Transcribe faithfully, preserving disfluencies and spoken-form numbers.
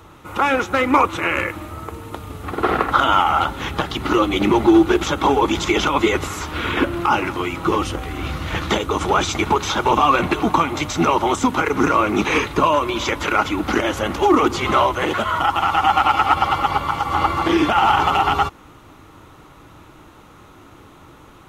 Tężnej mocy! A, taki promień mógłby przepołowić wieżowiec. Albo i gorzej. Tego właśnie potrzebowałem, by ukończyć nową superbroń. To mi się trafił prezent urodzinowy.